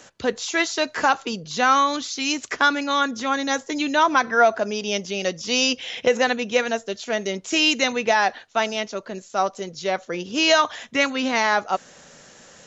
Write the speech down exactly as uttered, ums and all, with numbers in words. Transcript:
Patricia Cuffy Jones. She's coming on, joining us. And you know my girl, comedian Gina G, is going to be giving us the trending tea. Then we got financial consultant Jeffrey Hill. Then we have a